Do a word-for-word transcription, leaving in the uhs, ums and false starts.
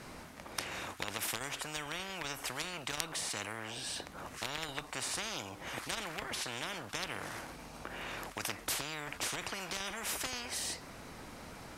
Well, the first in the ring were the three dog setters. All looked the same, none worse and none better. With a tear trickling down her face,